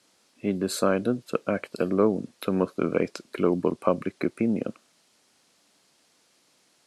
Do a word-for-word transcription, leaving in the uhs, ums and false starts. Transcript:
He decided to act alone to motivate global public opinion.